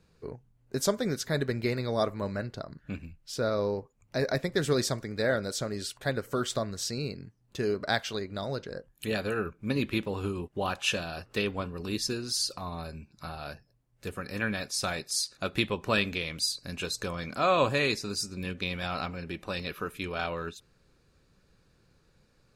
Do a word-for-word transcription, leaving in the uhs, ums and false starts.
it's something that's kind of been gaining a lot of momentum. Mm-hmm. So I, I think there's really something there, and that Sony's kind of first on the scene to actually acknowledge it. Yeah, there are many people who watch uh, day one releases on uh, different internet sites of people playing games and just going, oh, hey, so this is the new game out. I'm going to be playing it for a few hours.